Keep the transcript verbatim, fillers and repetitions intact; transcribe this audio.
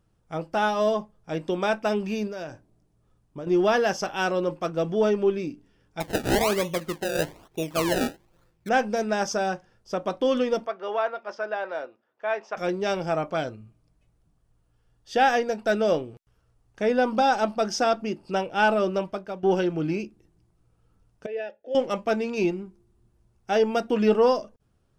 Ang tao ay tumatanggi na maniwala sa araw ng pagkabuhay muli at araw ng pagtutoo, kung kaya nagnanasa sa patuloy na paggawa ng kasalanan kahit sa kanyang harapan. Siya ay nagtanong, kailan ba ang pagsapit ng araw ng pagkabuhay muli? Kaya kung ang paningin ay matuliro